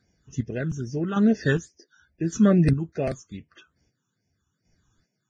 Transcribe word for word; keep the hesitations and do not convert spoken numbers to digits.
die Bremse so lange fest, bis man genug Gas gibt.